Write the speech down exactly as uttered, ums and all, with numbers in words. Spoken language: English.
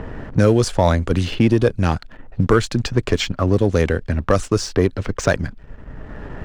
Noah was falling, but he heeded it not, and burst into the kitchen a little later in a breathless state of excitement.